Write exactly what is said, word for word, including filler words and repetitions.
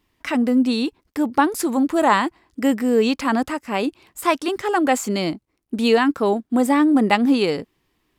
खांदों दि गोबां सुबुंफोरा गोगोयै थानो थाखाय साइक्लिं खालामगासिनो। बेयो आंखौ मोजां मोनदांहोयो।